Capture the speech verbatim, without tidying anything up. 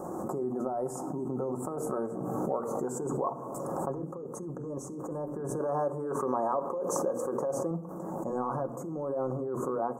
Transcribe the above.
K D E device, you can build the first version. Works just as well. I did put two B N C connectors that I had here for my outputs. That's for testing. And then I'll have two more down here for actual